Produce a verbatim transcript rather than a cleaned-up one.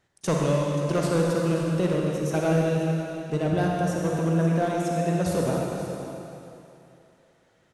Choclo, un trozo de choclo entero que se saca de la, de la planta, se corta por la mitad y se mete en la sopa.